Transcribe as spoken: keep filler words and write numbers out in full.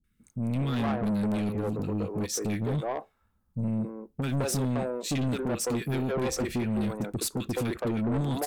Nie mają Unii Europejskiego. Bardzo są silne polskie, europejskie firmy, jak typu Spotify, które mocno